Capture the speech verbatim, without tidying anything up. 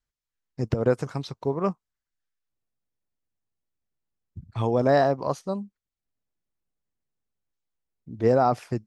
الدوريات الخمسة الكبرى. هو لاعب أصلا بيلعب في